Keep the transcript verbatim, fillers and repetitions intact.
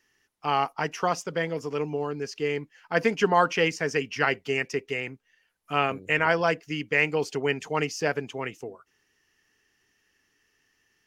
Uh, I trust the Bengals a little more in this game. I think Jamar Chase has a gigantic game. Um, mm-hmm. And I like the Bengals to win twenty-seven twenty-four.